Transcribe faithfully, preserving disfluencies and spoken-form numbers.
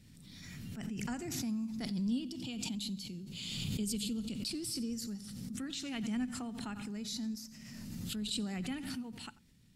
But the other thing that you need to pay attention to is if you look at two cities with virtually identical populations, virtually identical po-